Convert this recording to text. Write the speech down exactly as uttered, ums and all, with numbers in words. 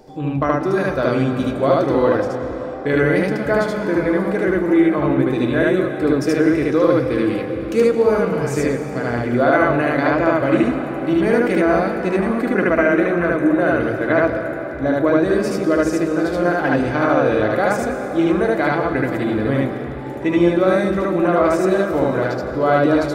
un parto de hasta veinticuatro horas, pero en estos casos tendremos que recurrir a un veterinario que observe que todo esté bien. ¿Qué podemos hacer para ayudar a una gata a parir? Primero que nada, tenemos que prepararle una cuna a nuestra gata, la cual debe situarse en una zona alejada de la casa y en una caja preferiblemente, teniendo adentro una base de alfombras, toallas